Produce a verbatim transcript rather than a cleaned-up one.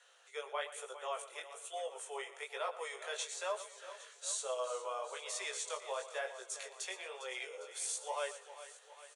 You got to wait for the knife to hit the floor before you pick it up or you'll cut yourself. So uh, when you see a stock like that that's continually uh, slide